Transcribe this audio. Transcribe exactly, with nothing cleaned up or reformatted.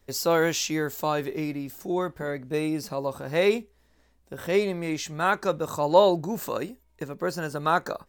Isara Shir five eighty-four, Perek Beis, Halacha Hey. If a person has a makkah